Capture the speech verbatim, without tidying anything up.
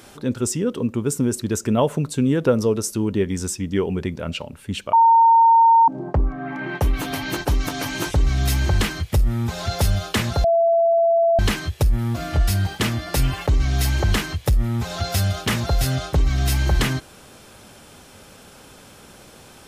interessiert und du wissen willst, wie das genau funktioniert, dann solltest du dir dieses Video unbedingt anschauen. Viel Spaß!